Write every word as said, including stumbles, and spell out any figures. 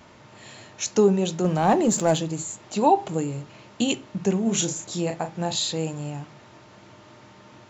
что между нами сложились теплые и дружеские отношения.